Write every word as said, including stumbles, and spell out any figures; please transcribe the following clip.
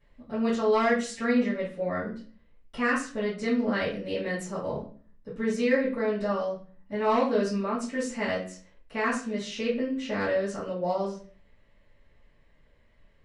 on which a large stranger had formed, cast but a dim light in the immense hovel. The brazier had grown dull, and all those monstrous heads cast misshapen shadows on the walls